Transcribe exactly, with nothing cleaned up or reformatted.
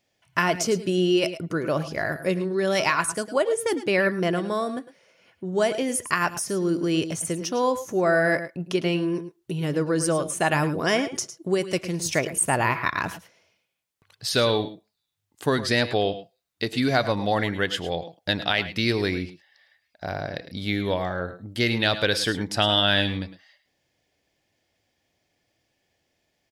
uh, to be brutal here and really ask, like, what is the bare minimum? What is absolutely essential for getting, you know, the results that I want with the constraints that I have? So, for example, if you have a morning ritual and ideally uh, you are getting up at a certain time,